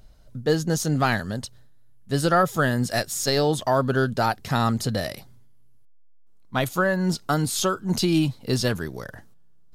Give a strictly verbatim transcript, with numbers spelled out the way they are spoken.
business environment, visit our friends at sales arbiter dot com today. My friends, uncertainty is everywhere.